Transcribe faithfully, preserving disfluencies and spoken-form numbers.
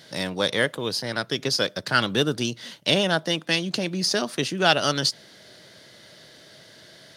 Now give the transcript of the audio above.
And what Erica was saying, I think it's like accountability. And I think, man, you can't be selfish. You got to understand